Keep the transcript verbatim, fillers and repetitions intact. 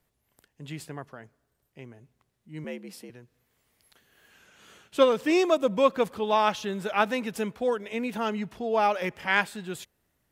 In Jesus' name I pray. Amen. You may be seated. So the theme of the book of Colossians, I think it's important anytime you pull out a passage of Scripture